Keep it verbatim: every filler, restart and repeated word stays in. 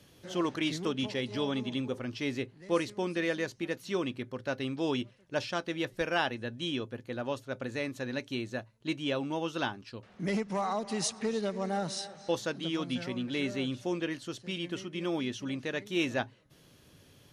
Solo Cristo dice ai giovani di lingua francese: può rispondere alle aspirazioni che portate in voi, lasciatevi afferrare da Dio perché la vostra presenza nella Chiesa le dia un nuovo slancio. Possa Dio, dice in inglese, infondere il suo spirito su di noi e sull'intera Chiesa